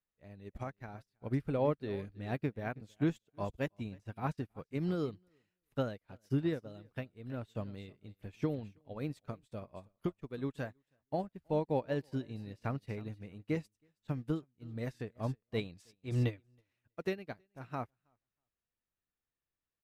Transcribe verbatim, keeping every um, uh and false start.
er en podcast, hvor vi får lov at øh, mærke verdens lyst og oprigtige interesse for emnet. Frederik har tidligere været omkring emner som øh, inflation, overenskomster og kryptovaluta, og det foregår altid en øh, samtale med en gæst, som ved en masse om dagens emne. Og denne gang, der har